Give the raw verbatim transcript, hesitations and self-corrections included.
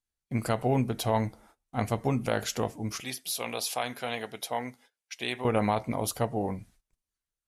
Im Carbonbeton, einem Verbundwerkstoff, umschließt besonders feinkörniger Beton Stäbe oder Matten aus Carbon.